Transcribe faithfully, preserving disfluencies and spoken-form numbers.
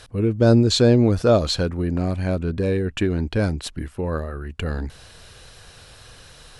would have been the same with us had we not had a day or two intense before our return.